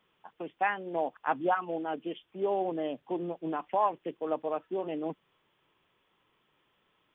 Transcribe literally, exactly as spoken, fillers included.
Quest'anno abbiamo una gestione con una forte collaborazione non